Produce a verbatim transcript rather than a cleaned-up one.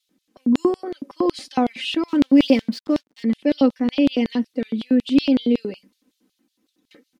Boone co-stars Seann William Scott and fellow Canadian actor Eugene Levy.